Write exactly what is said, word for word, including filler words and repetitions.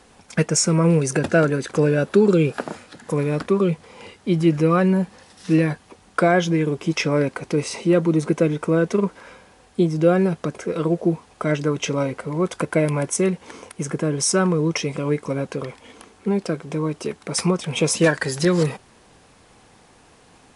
это самому изготавливать клавиатуры, клавиатуры индивидуально для каждой руки человека. То есть я буду изготавливать клавиатуру индивидуально под руку каждого человека. Вот какая моя цель: изготавливать самые лучшие игровые клавиатуры. Ну и так, давайте посмотрим. Сейчас ярко сделаю.